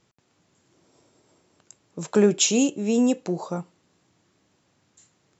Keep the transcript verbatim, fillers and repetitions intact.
включи винни пуха